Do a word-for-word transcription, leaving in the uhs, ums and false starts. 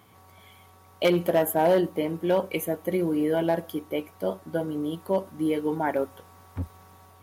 El trazado del templo es atribuido al arquitecto dominico Diego Maroto.